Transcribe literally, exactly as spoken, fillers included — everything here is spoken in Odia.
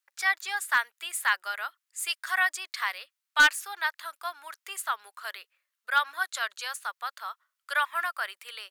ଆଚାର୍ଯ୍ୟ ଶାନ୍ତି ସାଗର ଶିଖରଜୀଠାରେ ପାର୍ଶ୍ୱନାଥଙ୍କ ମୂର୍ତ୍ତି ସମ୍ମୁଖରେ ବ୍ରହ୍ମଚର୍ଯ୍ୟ ଶପଥ ଗ୍ରହଣ କରିଥିଲେ।